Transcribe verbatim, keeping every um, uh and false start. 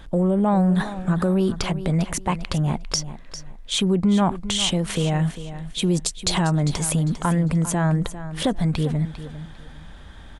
All along, Marguerite had been expecting it. She would not show fear. She was determined to seem unconcerned, flippant even.